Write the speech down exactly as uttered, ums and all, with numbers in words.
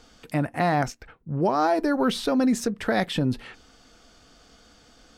and asked why there were so many subtractions.